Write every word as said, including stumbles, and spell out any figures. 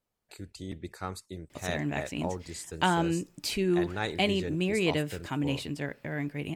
acuity becomes impaired at all distances, um, to any myriad of combinations or, or ingredients.